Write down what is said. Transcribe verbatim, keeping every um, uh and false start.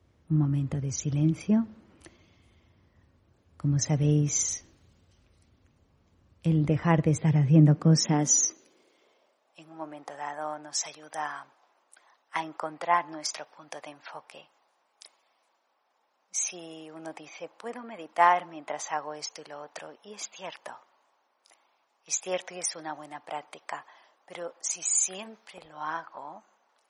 un momento de silencio. Como sabéis, el dejar de estar haciendo cosas en un momento dado nos ayuda a encontrar nuestro punto de enfoque. Si uno dice, puedo meditar mientras hago esto y lo otro, y es cierto, es cierto y es una buena práctica, pero si siempre lo hago,